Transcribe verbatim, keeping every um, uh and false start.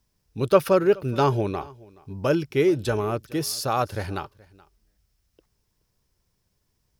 متفرق نہ ہونا بلکہ جماعت کے ساتھ رہنا۔